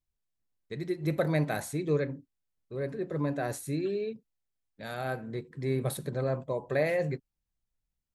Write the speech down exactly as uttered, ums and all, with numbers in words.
Jadi di, difermentasi durian durian itu difermentasi, ya, di, dimasuk ke dalam toples gitu.